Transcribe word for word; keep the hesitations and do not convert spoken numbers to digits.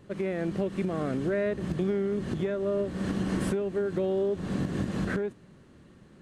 Again, Pokemon red, blue, yellow, silver, gold, crystal.